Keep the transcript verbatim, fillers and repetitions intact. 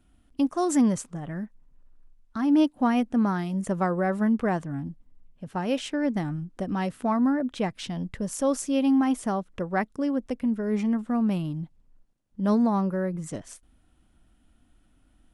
In closing this letter, I may quiet the minds of our reverend brethren if I assure them that my former objection to associating myself directly with the conversion of Romain no longer exists.